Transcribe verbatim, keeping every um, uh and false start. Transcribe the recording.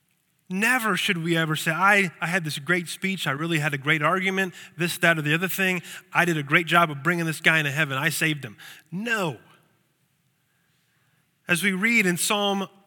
Never should we ever say, I, I had this great speech, I really had a great argument, this, that, or the other thing. I did a great job of bringing this guy into heaven. I saved him. No. As we read in Psalm